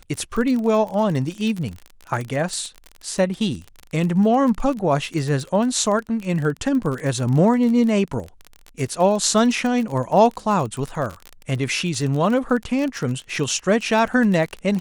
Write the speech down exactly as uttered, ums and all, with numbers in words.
"It's pretty well on in the evening, I guess," said he, "and Marm Pugwash is as unsartain in her temper as a mornin' in April. It's all sunshine or all clouds with her, and if she's in one of her tantrums she'll stretch out her neck and